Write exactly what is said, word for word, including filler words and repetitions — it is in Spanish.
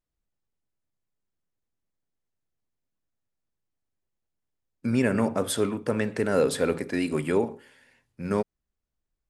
Mira, no, absolutamente nada. O sea, lo que te digo, yo